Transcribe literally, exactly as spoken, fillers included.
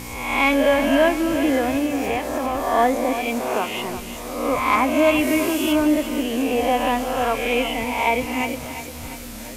And uh, here we will be learning next about all such instructions. So as you are able to see on the screen, data transfer operations, arithmetic